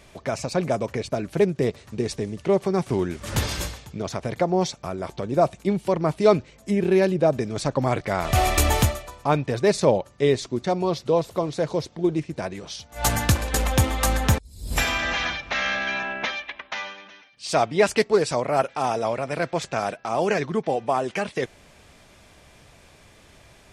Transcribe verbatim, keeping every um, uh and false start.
Casa Salgado, que está al frente de este micrófono azul. Nos acercamos a la actualidad, información y realidad de nuestra comarca. Antes de eso, escuchamos dos consejos publicitarios. ¿Sabías que puedes ahorrar a la hora de repostar? Ahora el grupo Valcarce